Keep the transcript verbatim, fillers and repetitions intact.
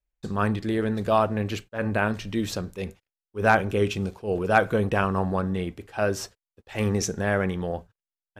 mindedly are in the garden and just bend down to do something without engaging the core, without going down on one knee, because the pain isn't there anymore.